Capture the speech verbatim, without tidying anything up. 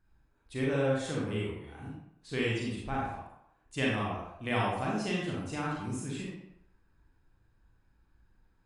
觉得甚为有缘，遂进去拜访，见到了了凡先生家庭四训。